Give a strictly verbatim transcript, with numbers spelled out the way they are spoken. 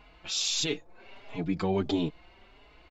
Shit, here we go again.